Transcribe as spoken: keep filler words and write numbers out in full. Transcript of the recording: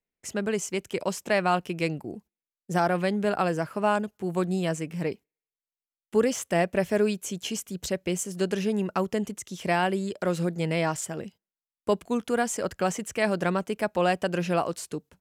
jsme byli svědky ostré války gangů. Zároveň byl ale zachován původní jazyk hry. Puristé preferující čistý přepis s dodržením autentických reálií rozhodně nejásali. Popkultura si od klasického dramatika po léta držela odstup.